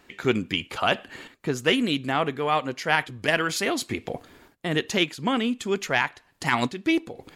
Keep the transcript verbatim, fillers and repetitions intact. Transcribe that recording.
it couldn't be cut because they need now to go out and attract better salespeople. And it takes money to attract talented people.